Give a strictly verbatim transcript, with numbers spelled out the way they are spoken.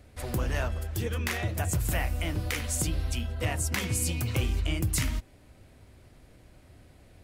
for whatever. Get 'em mad. That's a fact. M A C D, that's me, C A N T.